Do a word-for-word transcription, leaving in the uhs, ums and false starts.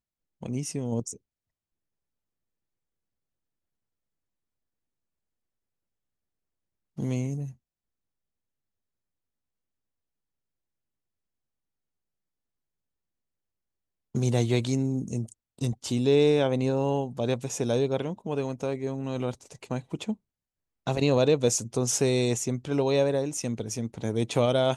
Buenísimo. Mira. Mira, yo aquí en, en- en Chile ha venido varias veces Eladio Carrión, como te comentaba que es uno de los artistas que más escucho. Ha venido varias veces, entonces siempre lo voy a ver a él, siempre, siempre. De hecho, ahora